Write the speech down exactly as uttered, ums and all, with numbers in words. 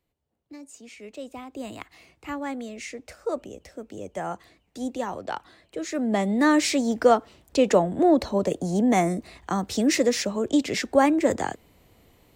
那其实这家店呀，它外面是特别特别的低调的，就是门呢是一个这种木头的移门啊、呃，平时的时候一直是关着的。